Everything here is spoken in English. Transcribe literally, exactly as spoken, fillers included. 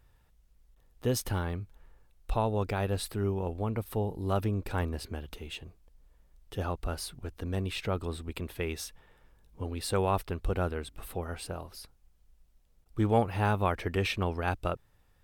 This time, Paul will guide us through a wonderful loving kindness meditation to help us with the many struggles we can face when we so often put others before ourselves. We won't have our traditional wrap-up